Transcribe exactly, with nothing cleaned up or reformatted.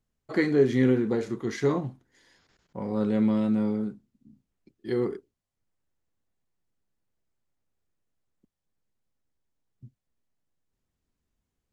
Caindo dinheiro debaixo do colchão? Olha, mano, eu.